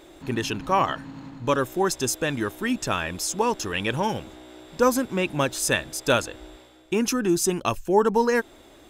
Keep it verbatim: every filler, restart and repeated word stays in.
conditioned car, but are forced to spend your free time sweltering at home. Doesn't make much sense, does it? Introducing affordable air